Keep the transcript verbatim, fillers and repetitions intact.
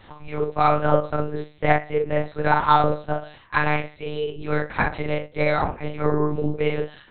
You follow understanding this without, and I see you're catching it there and you're removing